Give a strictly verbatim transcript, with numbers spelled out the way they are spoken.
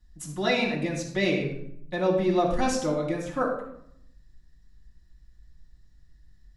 It's Blaine against Babe, and it'll be La Presto against Herc.